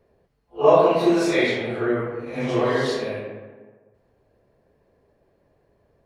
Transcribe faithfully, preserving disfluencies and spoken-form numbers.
Welcome to the station, crew. Enjoy your stay.